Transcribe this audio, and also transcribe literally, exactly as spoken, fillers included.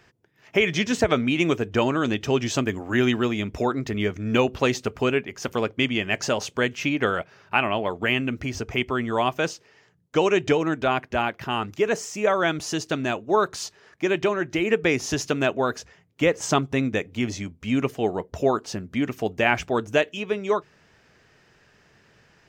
Hey, did you just have a meeting with a donor and they told you something really, really important and you have no place to put it except for like maybe an Excel spreadsheet or, a, I don't know, a random piece of paper in your office? Go to donor doc dot com. Get a C R M system that works. Get a donor database system that works. Get something that gives you beautiful reports and beautiful dashboards that even your